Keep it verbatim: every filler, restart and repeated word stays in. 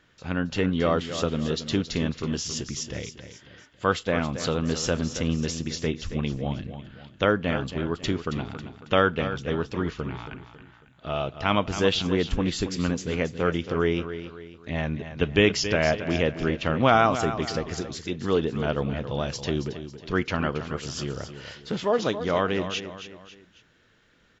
one hundred ten yards for Southern Miss, two ten for Mississippi State. First down, Southern Miss seventeen, Mississippi State twenty-one. Third downs, we were two for nine. Third downs, they were three for nine. Uh, time of possession, we had twenty-six minutes, they had thirty-three. And the big stat, we had three turnovers. Well, I don't say big stat because it, was, it really didn't matter when we had the last two, but three turnovers versus zero. So as far as like yardage,